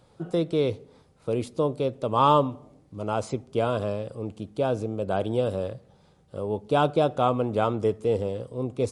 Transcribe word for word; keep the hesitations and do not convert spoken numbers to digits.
जानते कि फ़रिश्तों के तमाम मनासिब क्या हैं, उनकी क्या ज़िम्मेदारियां हैं, वो क्या क्या काम अंजाम देते हैं, उनके